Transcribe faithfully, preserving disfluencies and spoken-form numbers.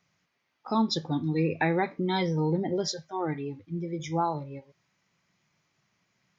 Consequently, I recognize the limitless authority of individuality of